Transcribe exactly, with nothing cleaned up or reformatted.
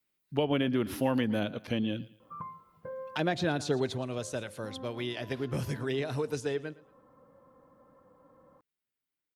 What went into informing that opinion? I'm actually not sure which one of us said it first, but we I think we both agree with the statement.